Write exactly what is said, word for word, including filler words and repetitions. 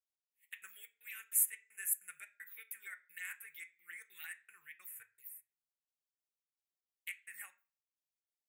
And the more we understand this, the better equipped we are to navigate real life and real faith. And it helps